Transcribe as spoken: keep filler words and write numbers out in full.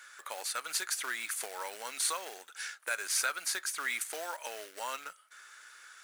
Call seven six three, four oh one, SOLD. That is seven six three, four oh one,